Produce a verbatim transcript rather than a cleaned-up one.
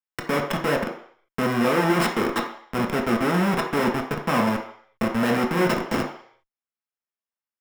step together in low whispers until the room was filled with the sound of many voices.